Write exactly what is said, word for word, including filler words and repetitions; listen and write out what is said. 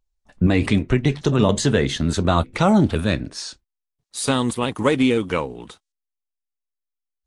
Making predictable observations about current events. Sounds like radio gold.